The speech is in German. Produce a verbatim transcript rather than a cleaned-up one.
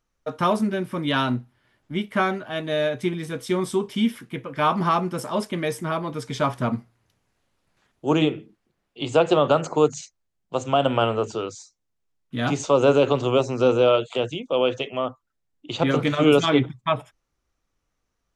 Tausenden von Jahren. Wie kann eine Zivilisation so tief gegraben haben, das ausgemessen haben und das geschafft haben? Rudi, ich sag dir mal ganz kurz, was meine Meinung dazu ist. Die ist Ja, zwar sehr, sehr kontrovers und sehr, sehr kreativ, aber ich denke mal, ich habe ja, das genau Gefühl, das das frage geht, ich. Das passt.